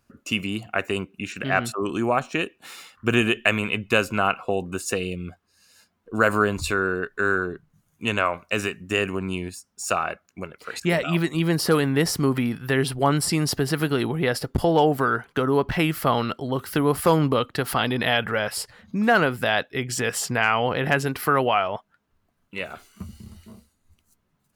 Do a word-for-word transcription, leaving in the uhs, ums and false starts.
T V, I think you should mm-hmm. absolutely watch it. But it, I mean, it does not hold the same reverence or, or you know, as it did when you saw it when it first came yeah, out. Yeah, even even so in this movie, there's one scene specifically where he has to pull over, go to a payphone, look through a phone book to find an address. None of that exists now. It hasn't for a while. Yeah.